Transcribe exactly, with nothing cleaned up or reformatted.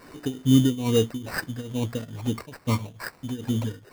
Je nous demande à tous davantage de transparence, de rigueur.